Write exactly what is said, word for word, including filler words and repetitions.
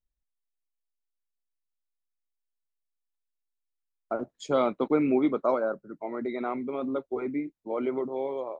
अच्छा तो कोई मूवी बताओ यार फिर, कॉमेडी के नाम पे मतलब कोई भी, बॉलीवुड हो,